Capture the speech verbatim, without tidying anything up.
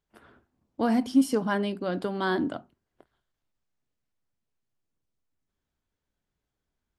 我还挺喜欢那个动漫的。